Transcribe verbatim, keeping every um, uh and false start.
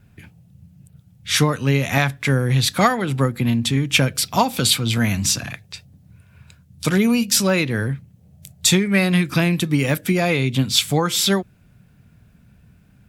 Shortly after his car was broken into, Chuck's office was ransacked. Three weeks later, two men who claimed to be F B I agents forced their